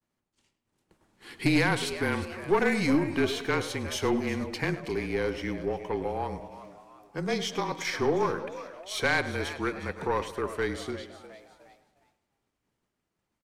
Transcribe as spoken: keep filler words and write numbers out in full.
He asked them, "What are you discussing so intently as you walk along?" And they stopped short, sadness written across their faces.